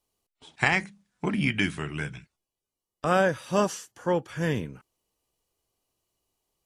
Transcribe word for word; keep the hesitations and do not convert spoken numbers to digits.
Hack, what do you do for a living? I huff propane.